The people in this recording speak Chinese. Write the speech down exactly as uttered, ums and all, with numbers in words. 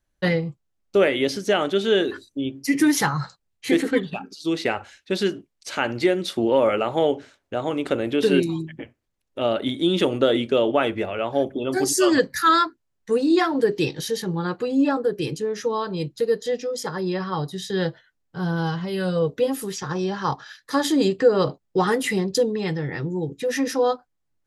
对，对，也是这样，就是你蜘蛛侠，蜘蛛人，对蜘蛛侠，蜘蛛侠就是铲奸除恶，然后然后你可能就是对。呃以英雄的一个外表，然后别人不但知道是它不一样的点是什么呢？不一样的点就是说，你这个蜘蛛侠也好，就是呃，还有蝙蝠侠也好，他是一个完全正面的人物，就是说，